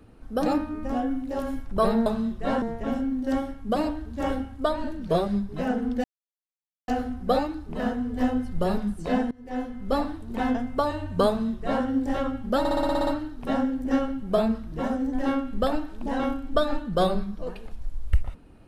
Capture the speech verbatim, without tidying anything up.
Bum bum bum bum bum bum bum bum bum bum bum bum bum bum bum bum bum bum bum. Okay.